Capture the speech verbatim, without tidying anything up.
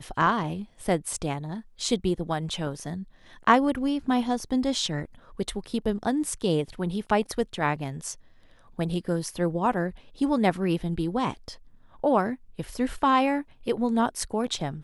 "If I," said Stana, "should be the one chosen, I would weave my husband a shirt which will keep him unscathed when he fights with dragons. When he goes through water, he will never even be wet. Or, if through fire, it will not scorch him.